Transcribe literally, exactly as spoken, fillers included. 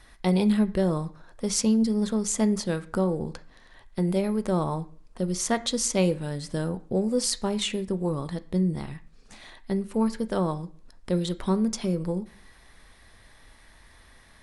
and in her bill there seemed a little censer of gold, and therewithal there was such a savour as though all the spicery of the world had been there. And forthwithal there was upon the table